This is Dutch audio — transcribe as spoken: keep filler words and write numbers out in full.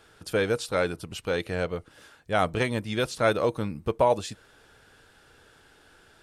twee wedstrijden te bespreken hebben, ja, brengen die wedstrijden ook een bepaalde situatie.